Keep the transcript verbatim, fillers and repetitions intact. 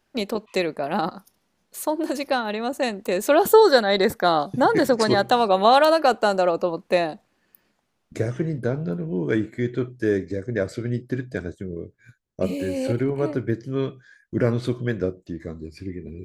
に撮ってるから、そんな時間ありませんって、そりゃそうじゃないですか。なんでそこにそう。頭が回らなかったんだろうと思って。逆に旦那の方が育休取って逆に遊びに行ってるって話もあって、それをまたええ、別の裏の側面だっていう感じがするけどね。